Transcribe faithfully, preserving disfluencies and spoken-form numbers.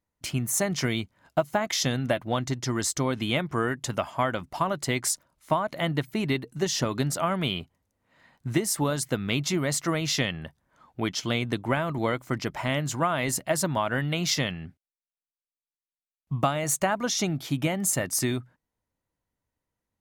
eighteenth century, a faction that wanted to restore the emperor to the heart of politics fought and defeated the shogun's army. This was the Meiji Restoration, which laid the groundwork for Japan's rise as a modern nation. By establishing Kigensetsu,